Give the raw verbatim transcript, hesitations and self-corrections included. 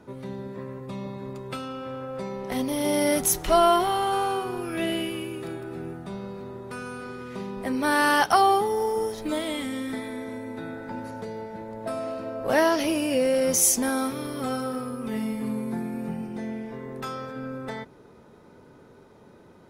And it's pouring, and my old man, well, he is snoring.